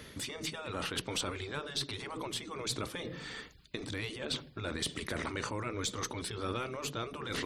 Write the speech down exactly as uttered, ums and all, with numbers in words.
conciencia de las responsabilidades que lleva consigo nuestra fe, entre ellas la de explicarla mejor a nuestros conciudadanos dándoles